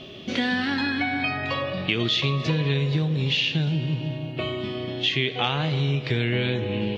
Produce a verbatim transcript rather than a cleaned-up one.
有情的人用一生去爱一个人。